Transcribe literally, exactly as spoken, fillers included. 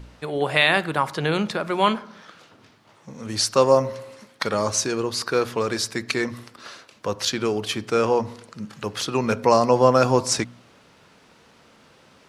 All here, good afternoon to everyone. Výstava krásy evropské floristiky patří do určitého dopředu neplánovaného cyklu.